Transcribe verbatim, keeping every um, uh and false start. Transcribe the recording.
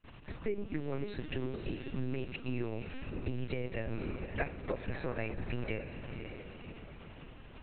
thing you want to do is make you needed um, that professor like needed.